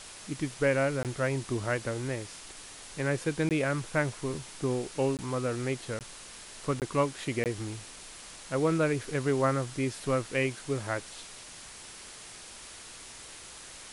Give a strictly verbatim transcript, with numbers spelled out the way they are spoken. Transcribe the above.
It is better than trying to hide our nest. And I certainly am thankful to old Mother Nature for the cloak she gave me. I wonder if every one of these twelve eggs will hatch.